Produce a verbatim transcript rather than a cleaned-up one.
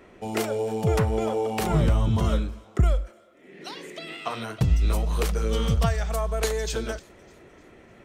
Oh ja man, أنا نوخذ طايح رابريش